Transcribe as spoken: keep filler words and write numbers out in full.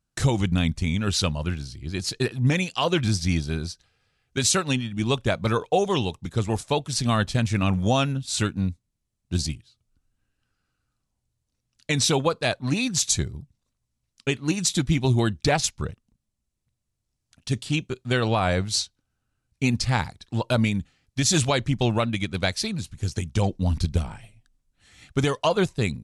COVID nineteen or some other disease. It's many other diseases that certainly need to be looked at, but are overlooked because we're focusing our attention on one certain disease. And so what that leads to, it leads to people who are desperate to keep their lives intact. I mean, this is why people run to get the vaccine, is because they don't want to die. But there are other things